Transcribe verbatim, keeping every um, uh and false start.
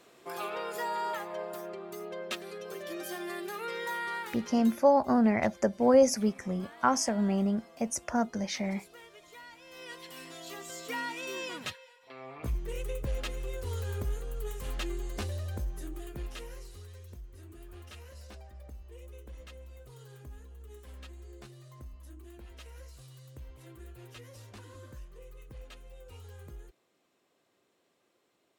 Became full owner of The Boys Weekly, also remaining its publisher.